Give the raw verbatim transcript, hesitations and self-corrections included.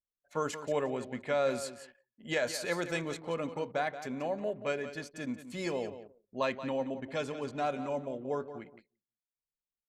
first quarter was because, yes, everything was quote unquote back to normal, but it just didn't feel like normal because it was not a normal work week.